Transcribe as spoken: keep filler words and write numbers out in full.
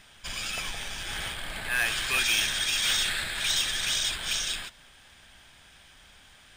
Nice boogie.